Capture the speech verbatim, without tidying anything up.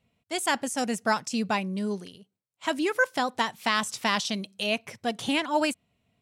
This episode is brought to you by Nuuly. Have you ever felt that fast fashion ick, but can't always